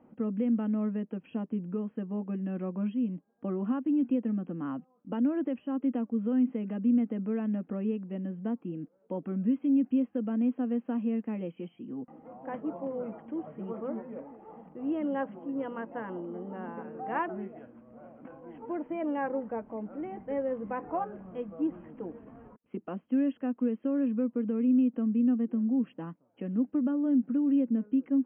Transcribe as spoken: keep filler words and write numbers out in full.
problem banorëve të fshatit Gose vogël në Rogozhin, por u hapi një tjetër më të madh. Banorët e fshatit akuzojnë se gabimet e bëra në projekt dhe në zbatim, po përmbysin një pjesë të banesave sa herë ka reshje shiu. Ka hipur ujë këtu sipër, vjen nga fqinja Matan nga Gat, shpërthen nga rruga komplet edhe zbakon e gjithë këtu. Sipas tyre, shkak kryesor është bërë përdorimi i tombinove të ngushta, që nuk përballojnë prurjet në pikën